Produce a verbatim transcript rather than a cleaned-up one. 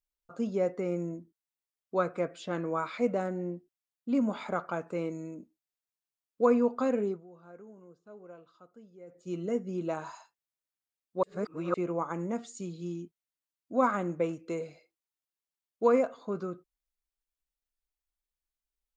عطية وكبشا واحدا لمحرقة، ويقرب هارون ثور الخطية الذي له، ويكفر عن نفسه وعن بيته، ويأخذ